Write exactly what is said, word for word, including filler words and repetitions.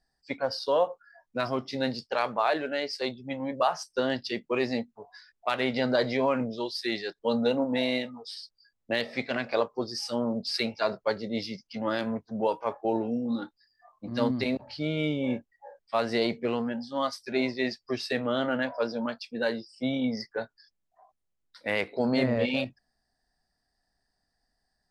fica só na rotina de trabalho, né? Isso aí diminui bastante. Aí, por exemplo, parei de andar de ônibus, ou seja, tô andando menos, né? Fica naquela posição de sentado para dirigir, que não é muito boa para a coluna. Então, hum. tenho que fazer aí pelo menos umas três vezes por semana, né? Fazer uma atividade física, é, comer é. bem.